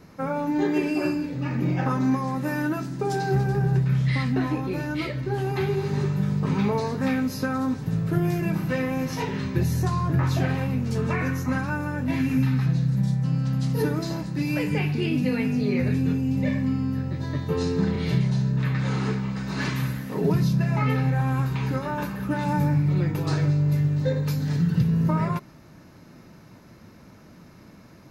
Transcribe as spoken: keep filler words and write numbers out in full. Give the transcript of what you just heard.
I'm more than a bird, I'm more than a plane, I'm more than some pretty face beside a train, and it's not easy to be. What's that kitty doing to you? I wish that I could cry. Oh my God.